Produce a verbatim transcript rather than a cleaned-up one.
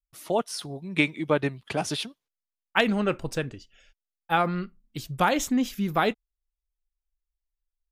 bevorzugen gegenüber dem klassischen? hundertprozentig. Ähm, ich weiß nicht, wie weit